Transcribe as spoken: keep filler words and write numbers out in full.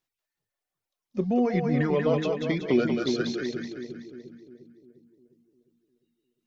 The boy knew a lot of people in the city.